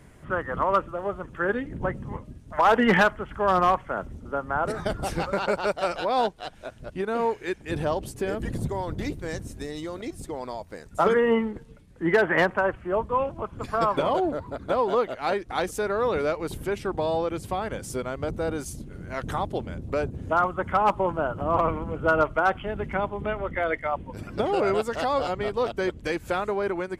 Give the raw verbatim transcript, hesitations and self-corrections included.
Second, hold on. So that wasn't pretty? Like, why do you have to score on offense? Does that matter? Well, you know, it, it helps, Tim. If you can score on defense, then you don't need to score on offense. I mean, you guys anti-field goal? What's the problem? No, no. Look, I, I said earlier that was Fisher ball at its finest, and I meant that as a compliment. But that was a compliment. Oh, was that a backhanded compliment? What kind of compliment? No, it was a compliment. I mean, look, they they found a way to win the game.